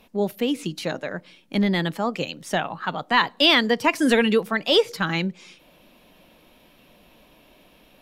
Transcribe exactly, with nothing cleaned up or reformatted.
will face each other in an N F L game. So how about that? And the Texans are going to do it for an eighth time